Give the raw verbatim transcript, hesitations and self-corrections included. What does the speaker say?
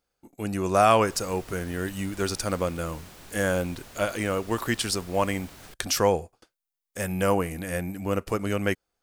when you allow it to open, you're, you there's a ton of unknown. And, uh, you know, we're creatures of wanting control and knowing, and we want to put, we want to make